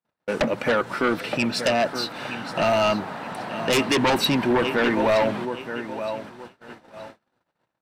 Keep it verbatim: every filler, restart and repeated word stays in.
a pair of curved hemostats. Um, they, they both seem to work very well.